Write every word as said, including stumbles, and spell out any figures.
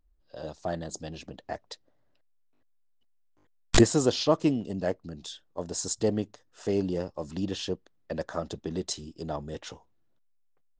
uh, Finance Management Act. This is a shocking indictment of the systemic failure of leadership and accountability in our metro.